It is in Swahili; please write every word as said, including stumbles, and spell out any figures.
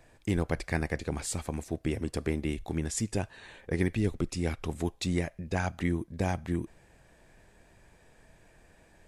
inayopatikana katika masafa mafupi ya mita bendi kumi na sita, lakini pia kupitia tovuti ya w w w